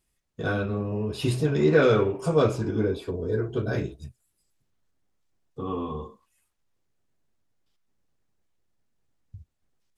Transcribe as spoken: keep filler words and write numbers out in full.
あの、システムエラーをカバーするぐらいしかもうやることないよね。うん。